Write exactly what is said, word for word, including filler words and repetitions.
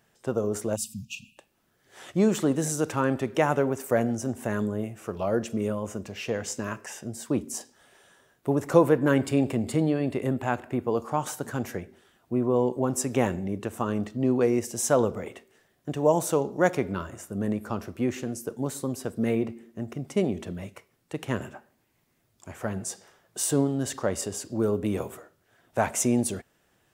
to those less fortunate. Usually this is a time to gather with friends and family for large meals and to share snacks and sweets. But with COVID nineteen continuing to impact people across the country, we will once again need to find new ways to celebrate and to also recognize the many contributions that Muslims have made and continue to make to Canada. My friends, soon this crisis will be over. Vaccines are